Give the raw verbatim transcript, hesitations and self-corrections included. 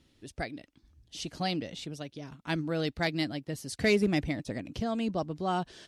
was pregnant. She claimed it. She was like, yeah, I'm really pregnant. Like, this is crazy. My parents are going to kill me, blah, blah, blah.